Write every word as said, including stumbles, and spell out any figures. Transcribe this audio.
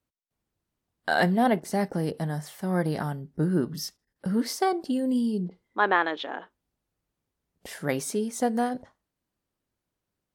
I'm not exactly an authority on boobs. Who said you need... My manager. Tracy said that?